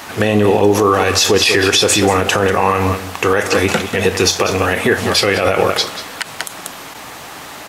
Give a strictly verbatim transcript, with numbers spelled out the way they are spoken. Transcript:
manual override switch here, so if you want to turn it on directly, you can hit this button right here. I'll show you how that works.